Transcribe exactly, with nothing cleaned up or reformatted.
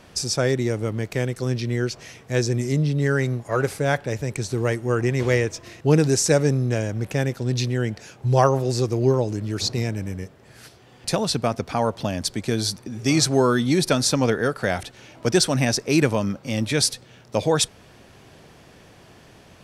Society of uh, Mechanical Engineers as an engineering artifact, I think is the right word. Anyway, it's one of the seven uh, mechanical engineering marvels of the world, and you're standing in it. Tell us about the power plants, because these were used on some other aircraft, but this one has eight of them, and just the horsepower.